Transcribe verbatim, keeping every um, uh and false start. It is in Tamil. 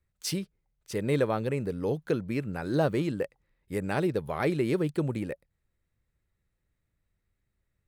ச்சீ! சென்னைல வாங்குன இந்த லோக்கல் பீர் நல்லாவே இல்ல, என்னால இத வாயிலயே வைக்க முடியல.